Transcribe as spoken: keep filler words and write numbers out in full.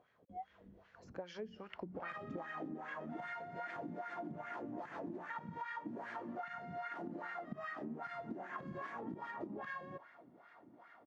Скажи шутку про Артема.